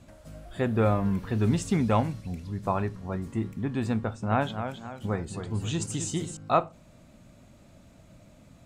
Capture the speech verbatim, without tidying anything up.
près de, près de Misty Down. Donc vous lui parlez pour valider le deuxième personnage. Vous voyez, il se trouve juste ici. Hop.